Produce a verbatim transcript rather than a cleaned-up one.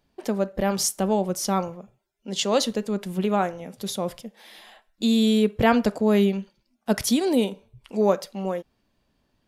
Это вот прям с того вот самого началось вот это вот вливание в тусовки. И прям такой активный год мой